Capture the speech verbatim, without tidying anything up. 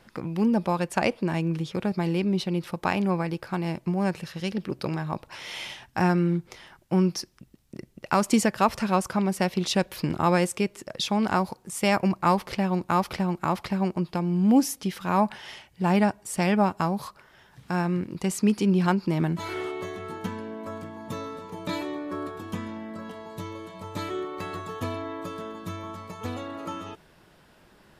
wunderbare Zeiten eigentlich, oder? Mein Leben ist ja nicht vorbei, nur weil ich keine monatliche Regelblutung mehr habe. Ähm, und aus dieser Kraft heraus kann man sehr viel schöpfen, aber es geht schon auch sehr um Aufklärung, Aufklärung, Aufklärung und da muss die Frau leider selber auch ähm, das mit in die Hand nehmen.